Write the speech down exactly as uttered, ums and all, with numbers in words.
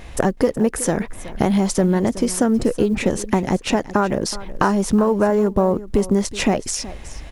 a good mixer, and has the magnetism to interest and attract others are his most valuable business traits.